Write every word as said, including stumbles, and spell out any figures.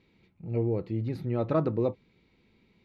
Вот. Единственная отрада была